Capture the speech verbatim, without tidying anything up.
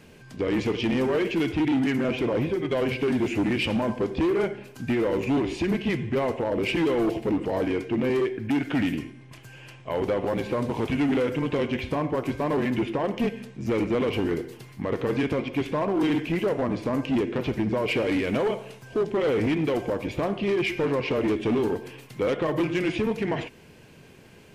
دا یې سرچینې وایي چې د تېرې یوې میاشتې راهیسه د داعش ډلې د سوریې شمال په تېره ډېر ازور سیمه کې بیا فعاله شوي او خپل فعالیتونه یې ډېر کړي دي او د افغانستان په ختیځو ولایتونو تاجکستان، پاکستان او هندوستان کې زلزله شوې ده. مرکزي تاجکستان ویل کېږي افغانستان کې یې کچه پنځه اعشاریه نه وه، خو په هند او پاکستان کې یې شپږ اعشاریه څلور. د کابل ځینو سیمو کې محصول